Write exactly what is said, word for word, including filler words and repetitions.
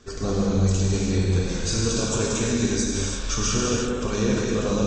Сендер тапкыр айткендей элес, ошол проект аралап